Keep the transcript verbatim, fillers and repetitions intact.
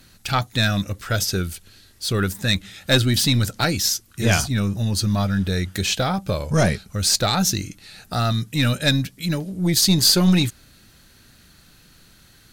top-down oppressive sort of thing, as we've seen with ICE, is yeah. you know almost a modern day Gestapo, right, or Stasi, um, you know, and you know we've seen so many